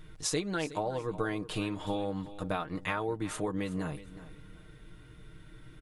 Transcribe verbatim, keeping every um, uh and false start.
The same night, Oliver Brand came home about an hour before midnight.